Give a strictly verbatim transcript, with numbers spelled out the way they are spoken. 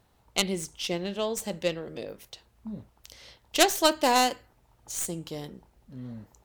and his genitals had been removed. Hmm. Just let that sink in. Mm.